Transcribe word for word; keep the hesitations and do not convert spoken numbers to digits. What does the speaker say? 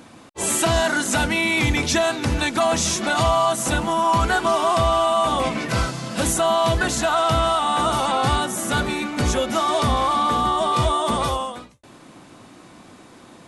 سرزمینی که نگاش به آسمون ما حسابش از زمین جدا